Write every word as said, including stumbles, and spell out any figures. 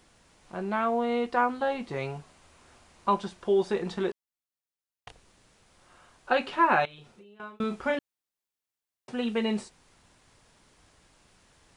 And now we're downloading. I'll just pause it until it's... Okay, the um, print has been in...